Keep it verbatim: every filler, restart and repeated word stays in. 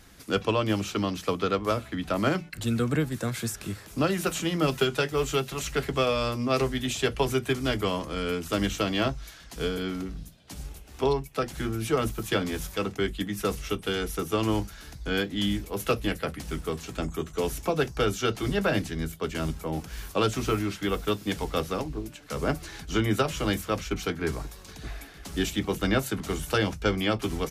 Polonią Szymon Schlauderbach. Witamy. Dzień dobry, witam wszystkich. No i zacznijmy od tego, że troszkę chyba narobiliście pozytywnego y, zamieszania. Y, bo tak wziąłem specjalnie skarpy kibica sprzed sezonu y, i ostatni akapit tylko czytam krótko. Spadek P S G tu nie będzie niespodzianką, ale Czuczel już wielokrotnie pokazał, było ciekawe, że nie zawsze najsłabszy przegrywa. Jeśli poznaniacy wykorzystają w pełni atut własnego